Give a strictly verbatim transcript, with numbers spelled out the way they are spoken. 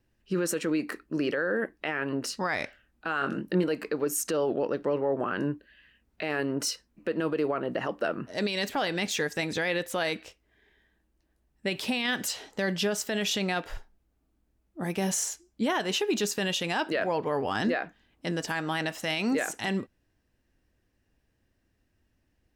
he was such a weak leader. And right. Um, I mean, like, it was still like World War One, and but nobody wanted to help them. I mean, it's probably a mixture of things, right? It's like they can't. They're just finishing up, or I guess, yeah, they should be just finishing up yeah. World War One. Yeah. In the timeline of things. Yeah. And